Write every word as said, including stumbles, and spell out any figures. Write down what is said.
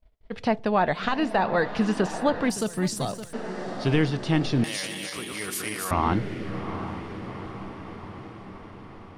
to protect the water. How does that work? Because it's a slippery, slippery slope. So there's a tension there. You put your finger on.